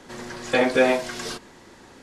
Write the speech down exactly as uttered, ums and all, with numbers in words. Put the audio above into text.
Same thing.